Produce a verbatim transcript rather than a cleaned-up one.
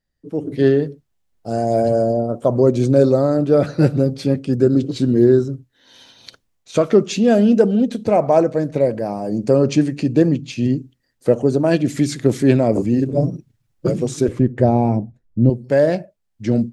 porque é, acabou a Disneylândia, né, tinha que demitir mesmo. Só que eu tinha ainda muito trabalho para entregar, então eu tive que demitir. Foi a coisa mais difícil que eu fiz na vida, é você ficar no pé de um